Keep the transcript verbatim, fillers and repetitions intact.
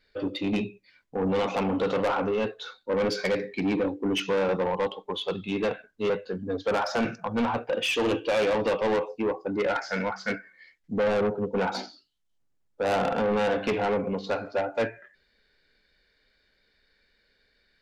روتيني، وإن أنا أطلع من منطقة الراحة ديت وأمارس حاجات جديدة وكل شوية دورات وكورسات جديدة ديت بالنسبة لي أحسن، أو إن أنا حتى الشغل بتاعي أفضل أطور فيه وأخليه أحسن وأحسن، ده ممكن يكون أحسن. فأنا أكيد هعمل بالنصائح بتاعتك.